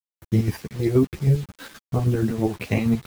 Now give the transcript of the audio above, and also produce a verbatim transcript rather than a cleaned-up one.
Ethiopian undervolcanic